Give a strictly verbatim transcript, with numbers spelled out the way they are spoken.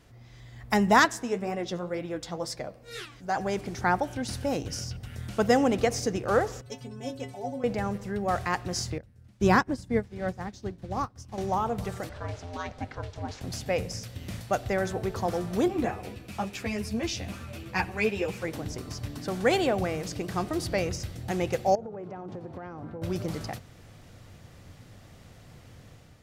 And that's the advantage of a radio telescope. That wave can travel through space, but then when it gets to the Earth, it can make it all the way down through our atmosphere. The atmosphere of the Earth actually blocks a lot of different kinds of light that come to us from space. But there's what we call a window of transmission at radio frequencies. So radio waves can come from space and make it all the way down to the ground where we can detect.